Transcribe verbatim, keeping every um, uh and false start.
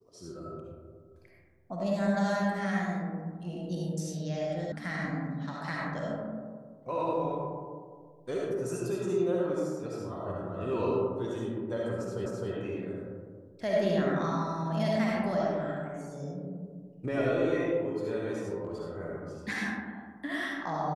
是的。我平常都在看影影集耶，就是看好看的。哦，哎，可是最近应该会是有什么好看的吗？因为我最近 Netflix 退退订了。退订了哦，因为太贵了吗？还是？没有，因为我觉得没什么我想看的东西。哦，